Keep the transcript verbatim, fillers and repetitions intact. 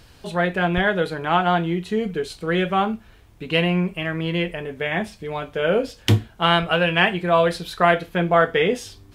right down there. Those are not on YouTube. There's three of them, beginning, intermediate, and advanced, if you want those. Um, other than that, you could always subscribe to Finbar Bass.